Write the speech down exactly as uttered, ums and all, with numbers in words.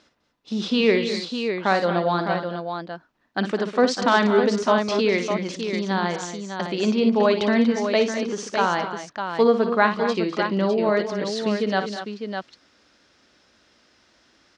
He hears, he hears cried Onawandah. And for the first time Reuben saw tears in his keen eyes as the Indian boy turned his face to the sky, full of a gratitude that no words were sweet enough